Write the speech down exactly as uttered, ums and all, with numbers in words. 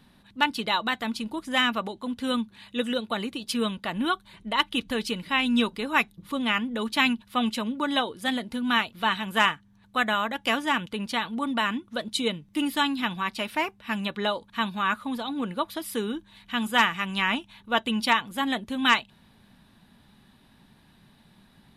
Ban chỉ đạo ba tám chín quốc gia và Bộ Công Thương, lực lượng quản lý thị trường cả nước đã kịp thời triển khai nhiều kế hoạch, phương án đấu tranh phòng chống buôn lậu, gian lận thương mại và hàng giả. Qua đó đã kéo giảm tình trạng buôn bán, vận chuyển, kinh doanh hàng hóa trái phép, hàng nhập lậu, hàng hóa không rõ nguồn gốc xuất xứ, hàng giả, hàng nhái và tình trạng gian lận thương mại.